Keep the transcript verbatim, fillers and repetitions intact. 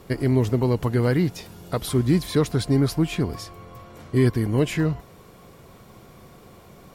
Им нужно было поговорить, обсудить все, что с ними случилось. И этой ночью